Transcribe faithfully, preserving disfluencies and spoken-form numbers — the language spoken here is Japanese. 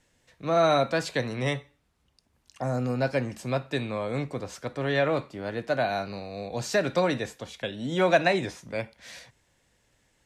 まあ確かにね、あの中に詰まってんのはうんこだスカトロ野郎って言われたら、あのおっしゃる通りですとしか言いようがないですね。